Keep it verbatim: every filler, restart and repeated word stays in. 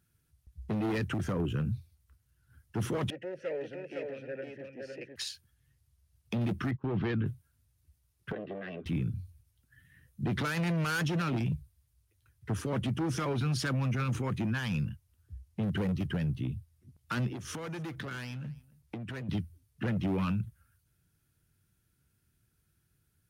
in the year two thousand to forty-two thousand eight hundred fifty-six in the pre-COVID twenty nineteen, declining marginally to forty-two thousand seven hundred forty-nine in twenty twenty, and a further decline in twenty twenty-one